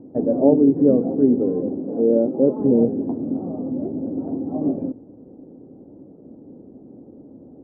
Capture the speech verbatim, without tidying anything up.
That always yells Freebird. Yeah, that's me.